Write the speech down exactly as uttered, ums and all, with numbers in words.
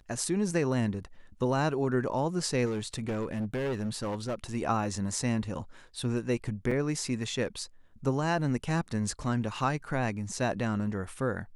As soon as they landed, the lad ordered all the sailors to go and bury themselves up to the eyes in a sandhill, so that they could barely see the ships. The lad and the captains climbed a high crag and sat down under a fir.